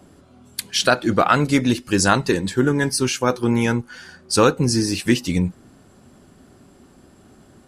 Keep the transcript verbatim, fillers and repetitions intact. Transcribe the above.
Statt über angeblich brisante Enthüllungen zu schwadronieren, sollten Sie sich wichtigen